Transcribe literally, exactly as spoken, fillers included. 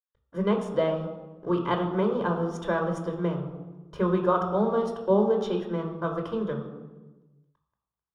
The next day, we added many others to our list of men, till we got almost all the chief men of the kingdom.